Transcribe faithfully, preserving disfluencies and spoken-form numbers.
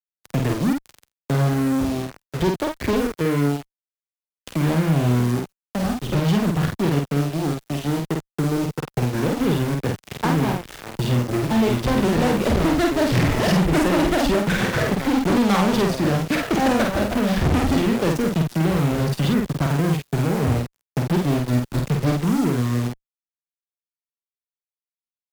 Euh, D'autant que euh, tu as, euh, j'imagine, une partie avec vous, j'ai un blog, j'ai vu que ah, j'ai un blog. Un lecteur de blog. Oui, marrant, j'ai celui-là. J'ai vu passer effectivement un sujet où tu parlais justement un peu de, de, de tes débuts. Euh,